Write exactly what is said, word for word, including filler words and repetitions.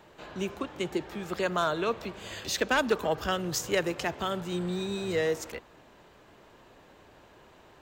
L'écoute n'était plus vraiment là. Puis je suis capable de comprendre aussi avec la pandémie. Euh,